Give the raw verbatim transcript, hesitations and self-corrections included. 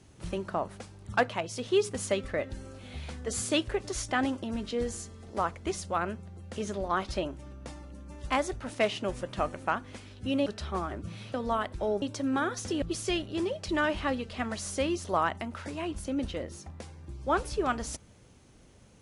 think of. Okay, so here's the secret. The secret to stunning images like this one is lighting. As a professional photographer, you need time. Your light all need to master. You see, you need to know how your camera sees light and creates images. Once you understand